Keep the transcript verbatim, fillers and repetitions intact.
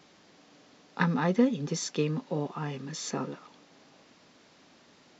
I'm either in this game or I'm a seller